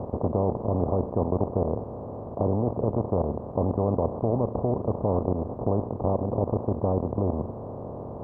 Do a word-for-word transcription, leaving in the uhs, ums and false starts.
Today, let me host John Littlefair, and in this episode, I'm joined by former Port Authority Police Department Officer David Lynn.